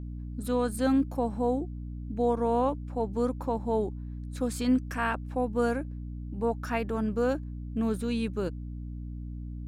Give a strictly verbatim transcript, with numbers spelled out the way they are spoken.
जजोंखहौ बर' फबोरखहौ ससिनखाफबोर बखायदनबो नजुयिबो।